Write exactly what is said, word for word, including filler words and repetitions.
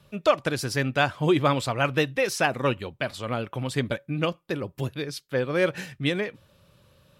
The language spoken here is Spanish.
Thor trescientos sesenta, hoy vamos a hablar de desarrollo personal, como siempre, no te lo puedes perder. Viene